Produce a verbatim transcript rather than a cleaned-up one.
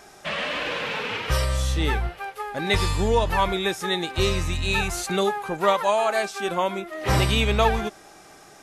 Shit. A nigga grew up, homie, listening to Eazy-E, Snoop, Corrupt, all that shit, homie. Nigga, even though we was